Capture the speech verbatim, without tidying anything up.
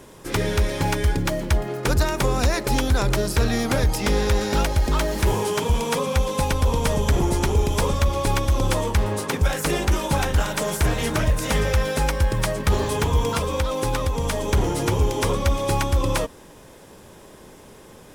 No time for hating, I can celebrate, yeah. The person do well, I can celebrate, yeah. Oh.